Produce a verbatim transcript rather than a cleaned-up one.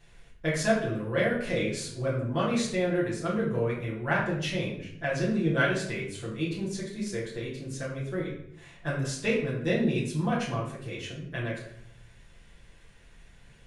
except in the rare case when the money standard is undergoing a rapid change, as in the United States from eighteen sixty-six to eighteen seventy-three, and the statement then needs much modification and explanation.